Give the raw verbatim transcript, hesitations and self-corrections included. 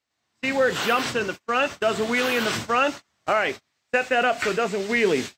See where it jumps in the front, does a wheelie in the front? All right, set that up so it doesn't wheelie.